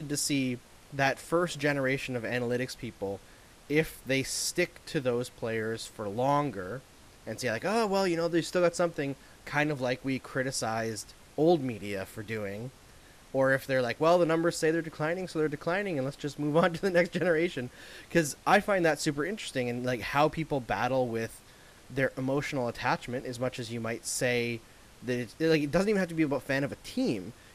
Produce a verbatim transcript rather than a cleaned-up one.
to see that first generation of analytics people, if they stick to those players for longer and say like, oh, well, you know, they still got something, kind of like we criticized old media for doing. Or if they're like, well, the numbers say they're declining, so they're declining, and let's just move on to the next generation. Because I find that super interesting, and like how people battle with their emotional attachment, as much as you might say that it, like, it doesn't even have to be about fan of a team.